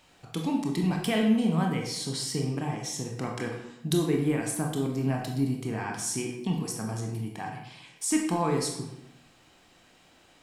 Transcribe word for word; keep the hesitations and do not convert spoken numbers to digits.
Quantum Putin, ma che almeno adesso sembra essere proprio dove gli era stato ordinato di ritirarsi, in questa base militare. Se poi ascoltiamo